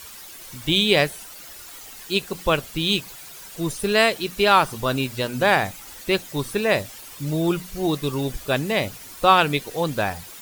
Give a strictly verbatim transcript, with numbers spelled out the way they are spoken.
D S इक प्रतीक कुसलै इतिहास बनी जंदा ऐ ते कुसलै मूलभूत रूप कन्नै धार्मिक होंदा ऐ?